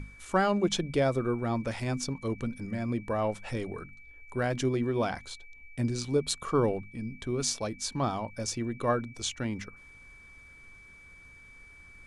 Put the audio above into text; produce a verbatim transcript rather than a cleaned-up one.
frown which had gathered around the handsome, open, and manly brow of Hayward gradually relaxed, and his lips curled into a slight smile as he regarded the stranger.